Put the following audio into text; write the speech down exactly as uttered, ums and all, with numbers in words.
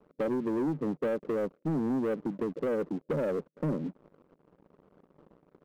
that he believes himself to have seen what he declared he saw was ten.